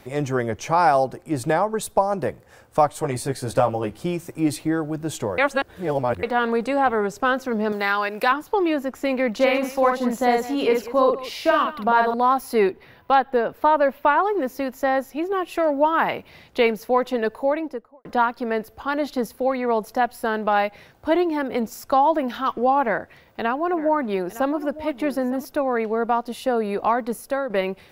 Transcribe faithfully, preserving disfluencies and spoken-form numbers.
injuring a child, is now responding. Fox twenty-six's Dominique Keith is here with the story. Don, we do have a response from him now, and gospel music singer James Fortune says he is, quote, shocked by the lawsuit. But the father filing the suit says he's not sure why. James Fortune, according to court documents, punished his four-year-old stepson by putting him in scalding hot water. And I want to warn you, some of the pictures in this story we're about to show you are disturbing.